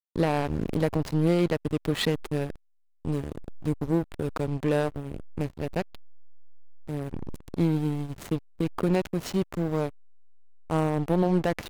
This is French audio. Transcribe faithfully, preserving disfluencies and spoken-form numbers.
il a, il a continué, il a fait des pochettes euh, de, de groupes euh, comme Blur ou Massive Attack. Euh, il s'est fait connaître aussi pour euh, un bon nombre d'actions